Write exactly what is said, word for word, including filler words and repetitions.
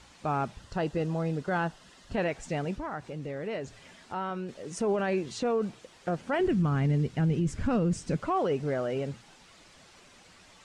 uh, type in Maureen McGrath, TEDx Stanley Park, and there it is. Um, so when I showed a friend of mine in the, on the East Coast, a colleague really, and